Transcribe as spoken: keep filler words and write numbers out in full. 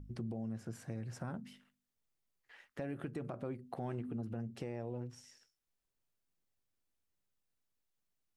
muito bom nessa série, sabe? Terry Crews tem um papel icônico nas Branquelas.